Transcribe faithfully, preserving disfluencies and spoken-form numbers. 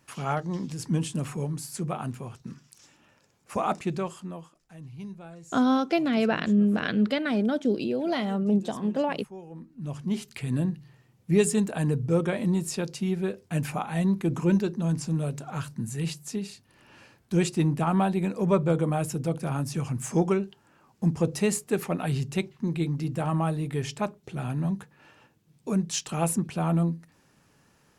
Fragen des Münchner Forums zu beantworten. Vorab jedoch noch ein Hinweis. Ờ, cái này bạn bạn cái này nó chủ yếu là mình chọn cái loại Forum noch nicht kennen. Wir sind eine Bürgerinitiative, ein Verein gegründet neunzehnhundertachtundsechzig durch den damaligen Oberbürgermeister Doktor Hans-Jochen Vogel, um Proteste von Architekten gegen die damalige Stadtplanung und Straßenplanung